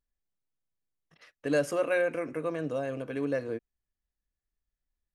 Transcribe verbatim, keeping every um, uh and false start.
Te la súper re- re- recomiendo, ¿eh? Es una película que